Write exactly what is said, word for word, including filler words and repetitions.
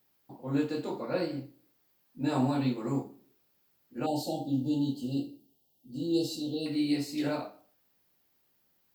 On était tout pareil, mais en moins rigolo. L'ensemble il bénitait, dit ici, dit ici là.